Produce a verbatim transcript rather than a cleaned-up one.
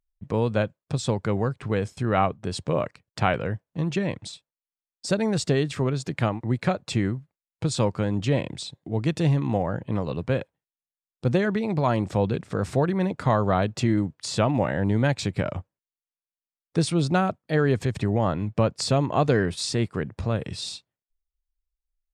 people that Pasulka worked with throughout this book, Tyler and James. Setting the stage for what is to come, we cut to Pasulka and James. We'll get to him more in a little bit. But they are being blindfolded for a forty-minute car ride to somewhere, New Mexico. This was not Area fifty-one, but some other sacred place.